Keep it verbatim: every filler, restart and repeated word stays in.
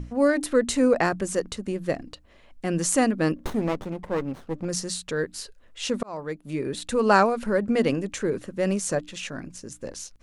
Words were too apposite to the event, and the sentiment too much in accordance with Missus Sturt's chivalric views to allow of her admitting the truth of any such assurance as this.